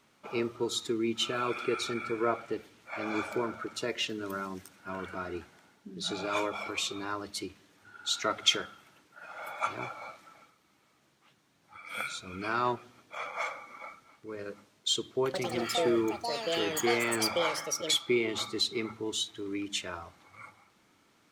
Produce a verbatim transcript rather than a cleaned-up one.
impulse to reach out gets interrupted, and we form protection around our body. This is our personality structure. Yeah? So now we're supporting him to, to again experience this impulse to reach out.